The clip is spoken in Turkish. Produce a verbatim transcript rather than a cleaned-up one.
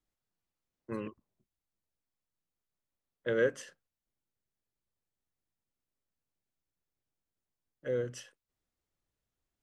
Hı, evet. Evet.